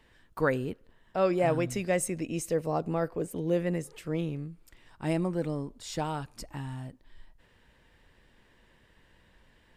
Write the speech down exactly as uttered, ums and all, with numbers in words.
great. Oh, yeah. Um, wait till you guys see the Easter vlog. Mark was living his dream. I am a little shocked at